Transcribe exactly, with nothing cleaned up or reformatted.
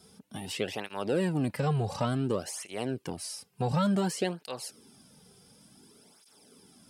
שיר שאני מאוד אוהב, הוא נקרא מוחנדו אסיינטוס. מוחנדו אסיינטוס.